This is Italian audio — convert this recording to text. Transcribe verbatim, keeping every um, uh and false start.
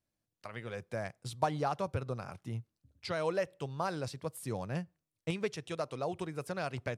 tra virgolette, sbagliato a perdonarti. Cioè ho letto male la situazione e invece ti ho dato l'autorizzazione a ripetere